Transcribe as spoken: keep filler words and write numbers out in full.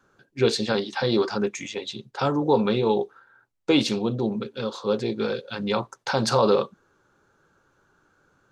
热成像仪，它也有它的局限性。它如果没有背景温度，呃和这个呃你要探照的